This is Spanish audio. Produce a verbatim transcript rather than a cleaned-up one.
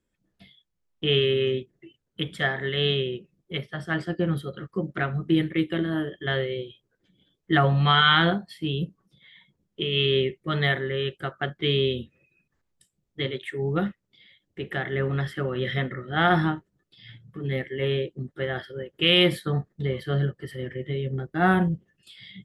eh, echarle esta salsa que nosotros compramos bien rica, la, la de la ahumada, sí, eh, ponerle capas de, de lechuga, picarle unas cebollas en rodajas, ponerle un pedazo de queso, de esos de los que se derrite bien bacán,